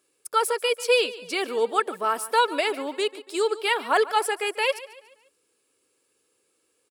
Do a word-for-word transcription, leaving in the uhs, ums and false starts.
कऽ सकैत छी जे रोबोट वास्तवमे रूबिक क्यूबकेँ हल कऽ सकैत अछि?